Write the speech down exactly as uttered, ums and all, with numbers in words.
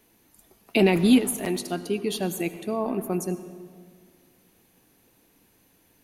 Energie ist ein strategischer Sektor und von zentraler